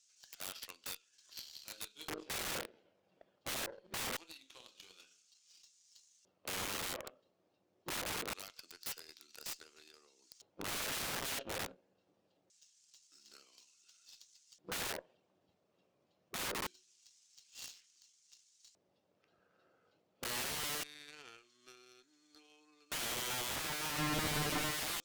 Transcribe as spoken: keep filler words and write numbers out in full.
uh, from the and the book. What do you call it, Jordan? Rock to the cradle, that's never your own. No.